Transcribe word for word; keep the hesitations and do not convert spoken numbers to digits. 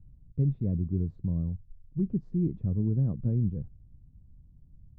Then she added with a smile, "We could see each other without danger."